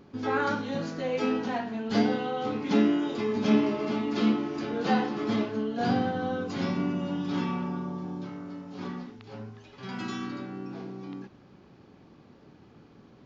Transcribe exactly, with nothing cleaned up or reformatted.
Found you staying, let me love you, baby. Let me love you.